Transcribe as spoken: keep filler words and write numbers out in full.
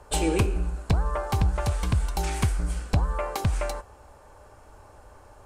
chili.